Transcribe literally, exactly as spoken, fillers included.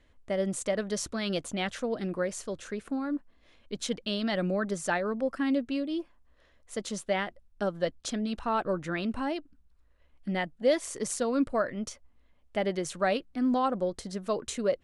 that instead of displaying its natural and graceful tree form, it should aim at a more desirable kind of beauty, such as that of the chimney pot or drain pipe, and that this is so important that it is right and laudable to devote to it